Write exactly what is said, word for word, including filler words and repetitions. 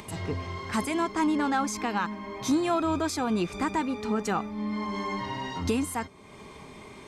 作風の谷のナウシカが金曜ロードショーに再び登場。原作